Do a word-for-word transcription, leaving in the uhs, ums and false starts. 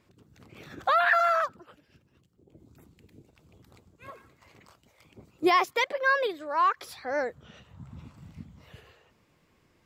Oh! Yeah, stepping on these rocks hurt.